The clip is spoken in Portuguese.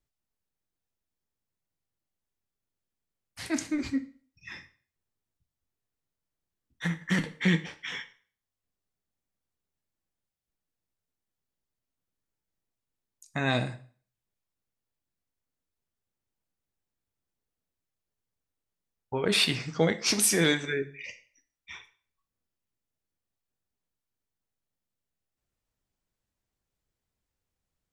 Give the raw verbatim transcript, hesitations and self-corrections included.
É, oxe, como é que funciona isso aí?